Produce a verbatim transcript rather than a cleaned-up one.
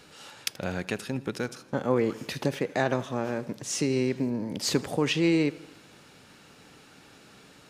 Euh, Catherine, peut-être ? Oui, tout à fait. Alors, euh, c'est, ce projet